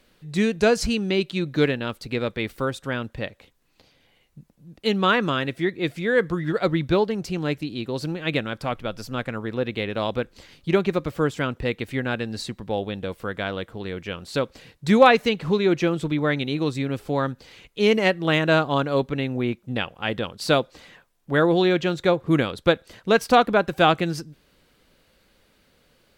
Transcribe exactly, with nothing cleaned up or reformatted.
Do does he make you good enough to give up a first round pick? In my mind, if you're if you're a, a rebuilding team like the Eagles, and again, I've talked about this, I'm not going to relitigate it all, but you don't give up a first-round pick if you're not in the Super Bowl window for a guy like Julio Jones. So do I think Julio Jones will be wearing an Eagles uniform in Atlanta on opening week? No, I don't. So where will Julio Jones go? Who knows? But let's talk about the Falcons.